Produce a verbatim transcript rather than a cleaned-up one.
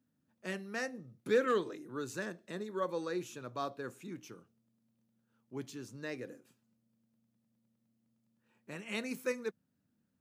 And men bitterly resent any revelation about their future, which is negative. And anything that